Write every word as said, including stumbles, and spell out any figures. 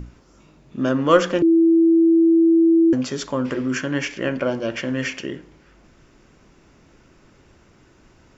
Members can his contribution history and transaction history.